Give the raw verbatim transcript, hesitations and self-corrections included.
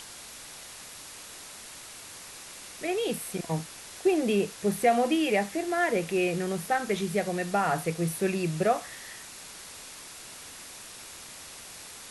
Benissimo. Quindi possiamo dire, affermare che nonostante ci sia come base questo libro,